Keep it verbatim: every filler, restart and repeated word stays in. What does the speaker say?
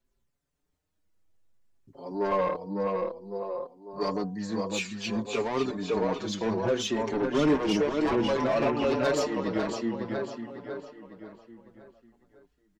Allah Allah Allah Allah bizim çiftçilikte vardı bizde vardı sonra her şeyi kırıklar yapıyorduk. Aramızda her şeyi biliyor, her şeyi biliyor, her şeyi biliyor, her şeyi biliyor.